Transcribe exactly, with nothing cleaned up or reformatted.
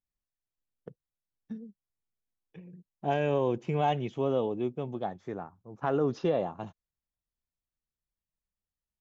哎呦，听完你说的，我就更不敢去了，我怕露怯呀。